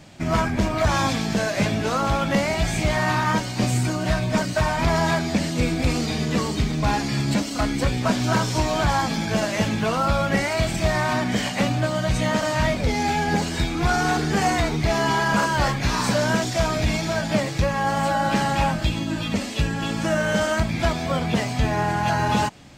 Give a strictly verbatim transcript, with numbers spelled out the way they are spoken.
Pulang ke Indonesia, sudah gak tahan, ingin jumpa. Cepat-cepatlah pulang ke Indonesia, Indonesia Raya merdeka, sekali merdeka, tetap merdeka.